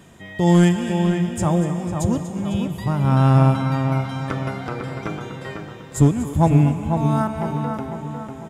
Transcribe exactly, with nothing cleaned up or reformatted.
tôi cháu chút và xuống phòng phòng